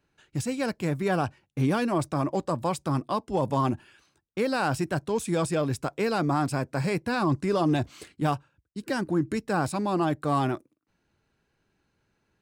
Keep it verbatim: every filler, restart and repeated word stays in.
Ja sen jälkeen vielä ei ainoastaan ota vastaan apua, vaan elää sitä tosiasiallista elämäänsä, että hei, tämä on tilanne, ja ikään kuin pitää samaan aikaan